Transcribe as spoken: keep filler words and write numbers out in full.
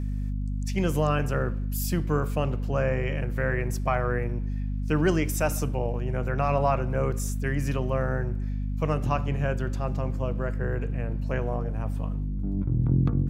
Tina's lines are super fun to play and very inspiring. They're really accessible, you know, they're not a lot of notes, they're easy to learn. Put on Talking Heads or Tom Tom Club record and play along and have fun.